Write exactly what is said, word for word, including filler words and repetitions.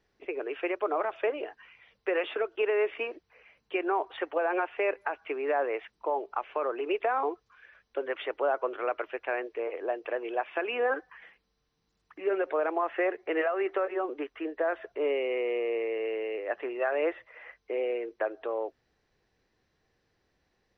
Dicen que no hay feria, pues no habrá feria. Pero eso no quiere decir que no se puedan hacer actividades con aforo limitado, donde se pueda controlar perfectamente la entrada y la salida, y donde podamos hacer en el auditorio distintas eh, actividades, eh, tanto